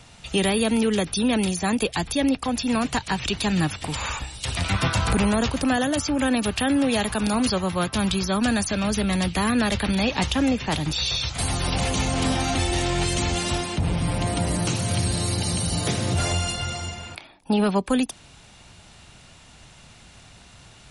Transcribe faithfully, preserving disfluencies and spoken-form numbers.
Iray amin'ny olona dimy amin'izany dia aty amin'ny kontinanta afrikanina avokoa. Bruno Rakotomalala sy olana evatrano no hiaraka aminao amin'izao vaovao atandro izao manasanao izay mianadahy anaraka aminay hatramin'ny farany. Ny vaovao politika